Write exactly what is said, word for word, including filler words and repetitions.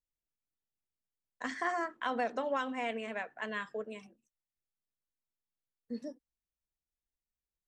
อ่าเอาแบบต้องวางแผนไงแบบอนาคตไง